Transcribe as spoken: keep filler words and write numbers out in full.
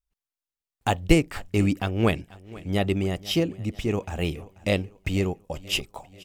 Adek ewi ang'wen nyadi mia achiel gi piero ariyo en piero ochiko.